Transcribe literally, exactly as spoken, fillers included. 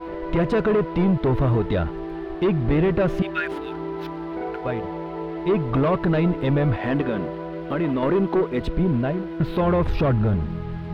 त्याच्याकडे तीन तोफा होत्या, एक Beretta C by four wide, एक Glock nine M M handgun आणि Norinco H P nine sword of shotgun.